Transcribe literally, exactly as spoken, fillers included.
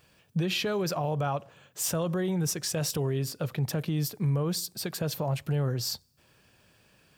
This show is all about celebrating the success stories of Kentucky's most successful entrepreneurs.